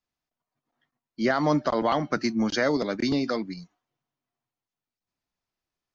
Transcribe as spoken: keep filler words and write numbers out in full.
Hi ha a Montalbà un petit museu de la vinya i del vi.